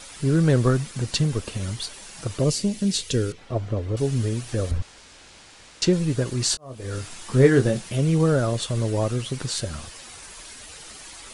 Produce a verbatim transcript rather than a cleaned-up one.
He remembered the timber camps, the bustle and stir of the little new village. The activity that we saw there greater than anywhere else on the waters of the South.